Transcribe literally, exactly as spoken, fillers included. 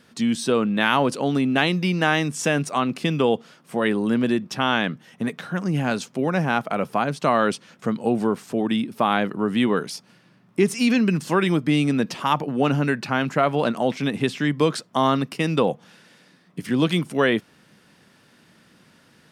Do so now. It's only ninety-nine cents on Kindle for a limited time, and it currently has four and a half out of five stars from over forty-five reviewers. It's even been flirting with being in the top one hundred time travel and alternate history books on Kindle. If you're looking for a